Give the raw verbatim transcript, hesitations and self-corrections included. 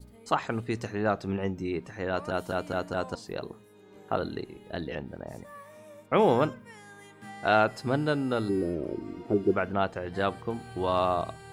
صح انه في تحليلات من عندي تحليلات ثلاثة ثلاثة يلا هذا اللي اللي عندنا يعني. عموما اتمنى ان الحلقه بعد ما تعجبكم و